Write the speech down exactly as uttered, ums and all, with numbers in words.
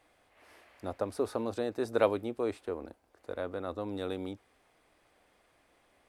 No tam jsou samozřejmě ty zdravotní pojišťovny, které by na tom měly mít